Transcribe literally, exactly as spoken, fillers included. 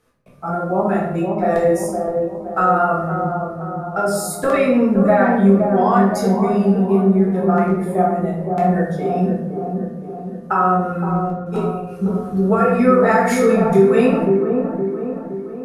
on a woman because um, assuming that you want to be in your divine feminine energy, um, it, what you're actually doing